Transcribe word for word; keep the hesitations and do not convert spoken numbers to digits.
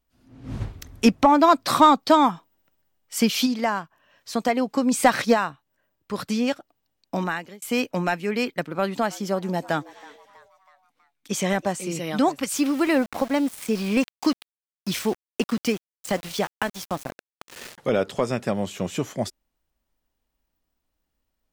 Et pendant trente ans, ces filles-là sont allées au commissariat pour dire « on m'a agressée, on m'a violée, la plupart du temps à six heures du matin ». Il ne s'est rien passé. Rien Donc, passé. si vous voulez, le problème, c'est l'écoute. Il faut écouter, ça devient indispensable. Voilà, trois interventions sur France.